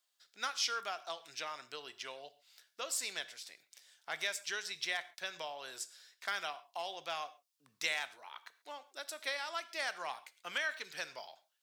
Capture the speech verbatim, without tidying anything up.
But not sure about Elton John and Billy Joel. Those seem interesting. I guess Jersey Jack Pinball is kind of all about dad rock. Well, that's okay. I like dad rock. American Pinball.